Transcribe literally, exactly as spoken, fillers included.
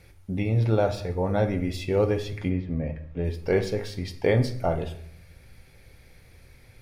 Dins la segona divisió de ciclisme, les tres existents a les